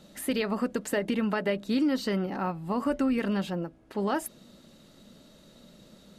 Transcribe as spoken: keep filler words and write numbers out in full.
Сире вахыт тупса пирим бада килнышен, вахыт уйырнышен. Пулас